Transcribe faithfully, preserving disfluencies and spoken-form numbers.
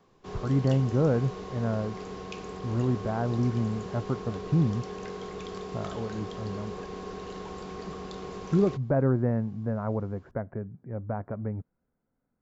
pretty dang good in a really bad losing effort for the team. Uh, or at least, you know, he looked better than, than I would have expected, you know, backup being